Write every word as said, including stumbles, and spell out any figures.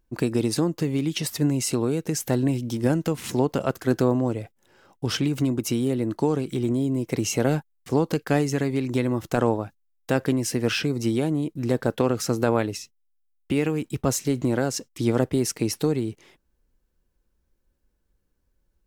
К горизонта величественные силуэты стальных гигантов флота открытого моря. Ушли в небытие линкоры и линейные крейсера флота кайзера Вильгельма второго, так и не совершив деяний, для которых создавались. Первый и последний раз в европейской истории